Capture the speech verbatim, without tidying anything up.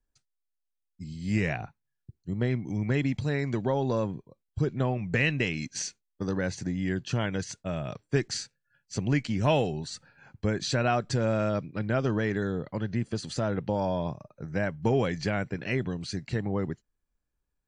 Yeah. We may we may be playing the role of putting on Band-Aids for the rest of the year, trying to uh, fix some leaky holes. But shout out to uh, another Raider on the defensive side of the ball, that boy, Jonathan Abrams, who came away with